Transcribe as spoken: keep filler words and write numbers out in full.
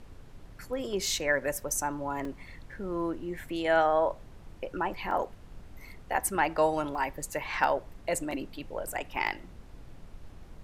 please share this with someone who you feel it might help. That's my goal in life, is to help as many people as I can.